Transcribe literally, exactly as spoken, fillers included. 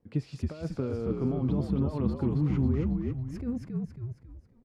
Qu'est-ce qui se passe, euh, comment ambiance sonore lorsque vous jouez?